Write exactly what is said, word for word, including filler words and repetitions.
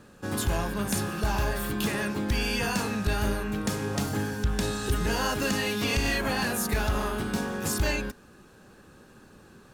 Twelve months of life can't be undone. Another year has gone.